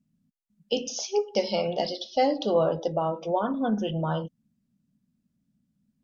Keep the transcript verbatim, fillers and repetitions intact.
It seemed to him that it fell to earth about one hundred miles.